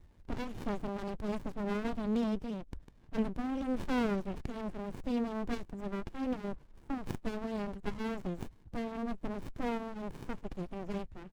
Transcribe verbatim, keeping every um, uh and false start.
Glasses in many places were already knee-deep, and the boiling fires which came from the steaming breath of the volcano forced their way into the houses, bearing with them a strong and suffocating vapour.